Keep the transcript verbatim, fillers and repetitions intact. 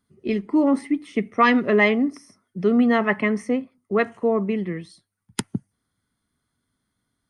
Il court ensuite chez Prime Alliance, Domina Vacanze, Webcore Builders.